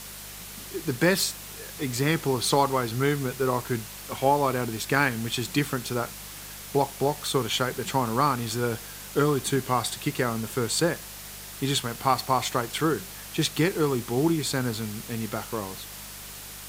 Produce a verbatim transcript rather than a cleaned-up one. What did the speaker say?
the best example of sideways movement that I could highlight out of this game, which is different to that block-block sort of shape they're trying to run, is the early two pass to Kiko in the first set. He just went pass, pass straight through. Just get early ball to your centres and, and your back rows.